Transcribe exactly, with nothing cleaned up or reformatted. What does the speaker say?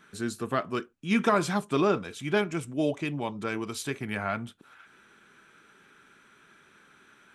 is the fact that you guys have to learn this. You don't just walk in one day with a stick in your hand.